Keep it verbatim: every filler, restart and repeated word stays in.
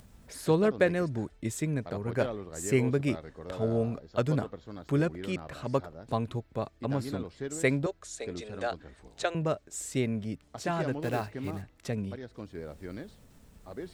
ꯁꯣꯂꯔ ꯄꯦꯅꯦꯜꯕꯨ ꯏꯁꯤꯡꯅ ꯇꯧꯔꯒ ꯁꯦꯡꯕꯒꯤ ꯊꯧꯑꯣꯡ ꯑꯗꯨꯅ ꯄꯨꯂꯞꯀꯤ ꯊꯕꯛ ꯄꯥꯡꯊꯣꯛꯄ ꯑꯃꯁꯨꯡ ꯁꯦꯡꯗꯣꯛ ꯁꯦꯡꯖꯤꯟꯗ ꯆꯪꯕ ꯁꯦꯟꯒꯤ ꯆꯥꯗ ꯇꯔꯥ ꯍꯦꯟꯅ ꯆꯪꯏ꯫